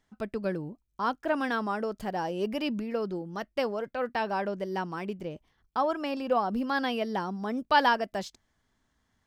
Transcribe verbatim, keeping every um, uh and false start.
ಕ್ರೀಡಾಪಟುಗಳು ಆಕ್ರಮಣ ಮಾಡೋ ಥರ ಎಗರಿ ಬೀಳೋದು ಮತ್ತೆ ಒರ್ಟೊರ್ಟಾಗ್ ಆಡೋದೆಲ್ಲ ಮಾಡಿದ್ರೆ ಅವ್ರ್ ಮೇಲಿರೋ ಅಭಿಮಾನ ಎಲ್ಲ ಮಣ್ಪಾಲಾಗತ್ತಷ್ಟೇ.